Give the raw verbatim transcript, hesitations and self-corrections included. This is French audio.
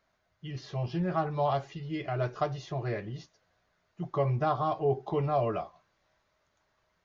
Ils sont généralement affiliés à la tradition réaliste, tout comme Dara o Konaola.